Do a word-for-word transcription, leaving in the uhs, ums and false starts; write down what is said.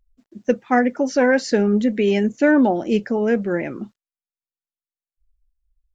The particles are assumed to be in thermal equilibrium.